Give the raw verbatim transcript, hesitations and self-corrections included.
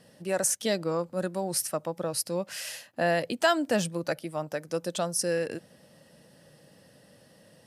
biarskiego rybołówstwa po prostu. I tam też był taki wątek dotyczący